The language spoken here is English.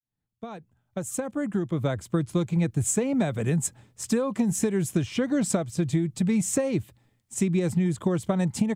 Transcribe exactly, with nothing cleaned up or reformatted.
But a separate group of experts looking at the same evidence still considers the sugar substitute to be safe. C B S News correspondent Tina